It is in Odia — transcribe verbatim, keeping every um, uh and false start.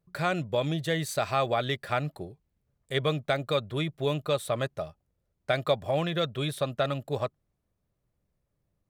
ଆୟୁବ୍ ଖାନ୍ ବମିଜାଇ ଶାହା ୱାଲି ଖାନ୍‌ଙ୍କୁ ଏବଂ ତାଙ୍କ ଦୁଇ ପୁଅଙ୍କ ସମେତ ତାଙ୍କ ଭଉଣୀର ଦୁଇ ସନ୍ତାନଙ୍କୁ ହତ୍ୟା କରିଥିଲେ ।